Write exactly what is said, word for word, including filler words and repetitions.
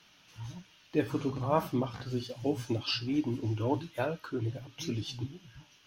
Der Fotograf machte sich auf nach Schweden, um dort Erlkönige abzulichten.